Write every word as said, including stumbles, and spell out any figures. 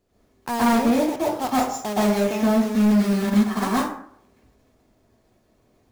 Are there food courts or restaurants near Yunnan Park?